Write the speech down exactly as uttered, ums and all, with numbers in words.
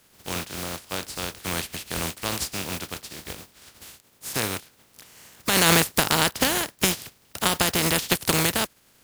Und in meiner Freizeit kümmere ich mich gerne um Pflanzen und debattiere gerne. Sehr gut. Mein Name ist Beate. Ich arbeite in der Stiftung Mitarbeiter.